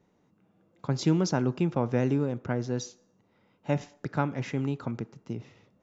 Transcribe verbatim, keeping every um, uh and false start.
consumers are looking for value and prices have become extremely competitive